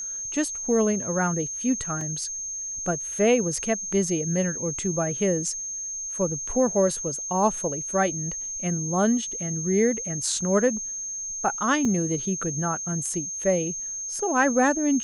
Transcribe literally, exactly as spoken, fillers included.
just whirling around a few times, but Fay was kept busy a minute or two by his, for the poor horse was awfully frightened, and lunged and reared and snorted, but I knew that he could not unseat Fay, so I rather enjoyed